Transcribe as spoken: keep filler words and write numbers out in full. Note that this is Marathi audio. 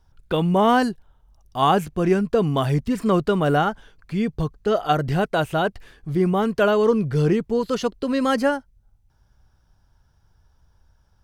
कमाल! आजपर्यंत माहितीच नव्हतं मला की फक्त अर्ध्या तासात विमानतळावरून घरी पोहोचू शकतो मी माझ्या.